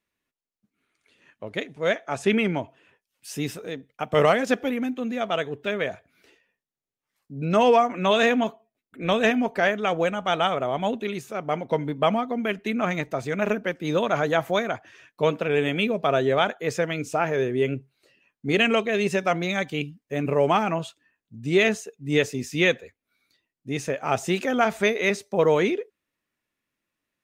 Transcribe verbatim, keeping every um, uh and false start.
Ok, pues así mismo. Sí, eh, pero haga ese experimento un día para que usted vea. No, va, no, dejemos, no dejemos caer la buena palabra. Vamos a utilizar, vamos, vamos a convertirnos en estaciones repetidoras allá afuera contra el enemigo para llevar ese mensaje de bien. Miren lo que dice también aquí en Romanos diez, diecisiete. Dice, así que la fe es por oír